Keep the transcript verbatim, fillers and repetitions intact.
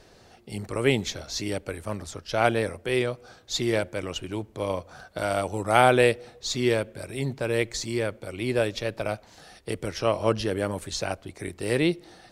in provincia, sia per il Fondo Sociale Europeo, sia per lo sviluppo eh, rurale, sia per Interreg, sia per l'I D A, eccetera. E perciò oggi abbiamo fissato i criteri